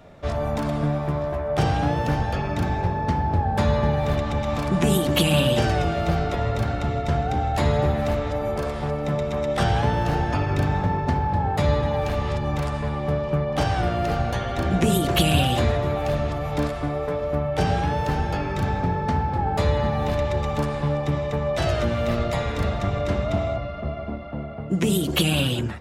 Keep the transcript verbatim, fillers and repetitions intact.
Be gay. Be gay. Be game.